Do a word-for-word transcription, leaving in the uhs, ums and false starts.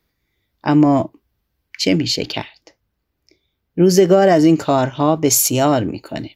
اما چه میشه کرد؟ روزگار از این کارها بسیار میکنه.